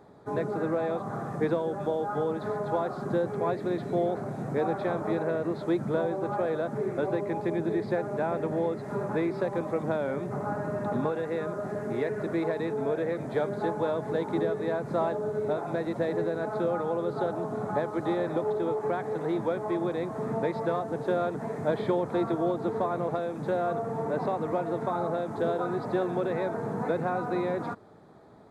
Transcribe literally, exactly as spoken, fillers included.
Next to the rails is Old Moldbourne, who's twice, uh, twice finished fourth in the champion hurdle. Sweet Glow is the trailer as they continue the descent down towards the second from home. Mudahim yet to be headed. Mudahim jumps it well. Flaky down the outside of Meditator, then a turn. All of a sudden, Hebridean looks to have cracked and he won't be winning. They start the turn uh, shortly towards the final home turn. They start the run to the final home turn, and it's still Mudahim that has the edge.